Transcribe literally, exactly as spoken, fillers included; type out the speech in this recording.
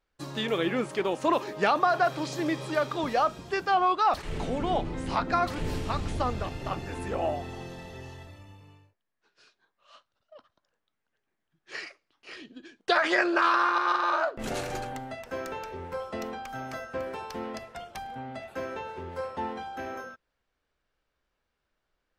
っていうのがいるんですけど、その山田利光役をやってたのがこの坂口拓さんだったんですよ。だけんなー。